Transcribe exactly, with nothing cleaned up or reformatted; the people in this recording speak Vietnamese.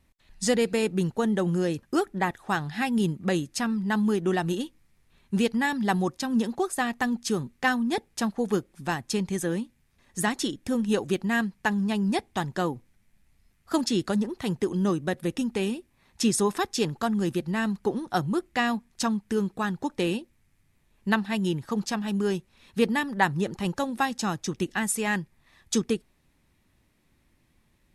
giê đê pê bình quân đầu người ước đạt khoảng hai nghìn bảy trăm năm mươi đô la Mỹ. Việt Nam là một trong những quốc gia tăng trưởng cao nhất trong khu vực và trên thế giới. Giá trị thương hiệu Việt Nam tăng nhanh nhất toàn cầu. Không chỉ có những thành tựu nổi bật về kinh tế, chỉ số phát triển con người Việt Nam cũng ở mức cao trong tương quan quốc tế. Năm hai nghìn không trăm hai mươi, Việt Nam đảm nhiệm thành công vai trò Chủ tịch a sê an, Chủ tịch